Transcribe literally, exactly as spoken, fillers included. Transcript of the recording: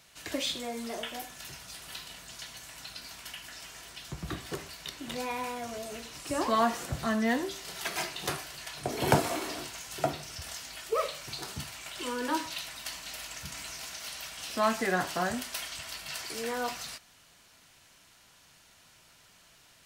push it in a little bit. There we go. Sliced onions. Yeah. Oh no. Shall I do that though? No.